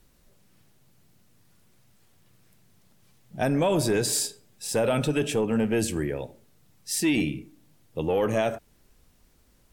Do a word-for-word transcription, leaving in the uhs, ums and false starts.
And Moses said unto the children of Israel, See, the Lord hath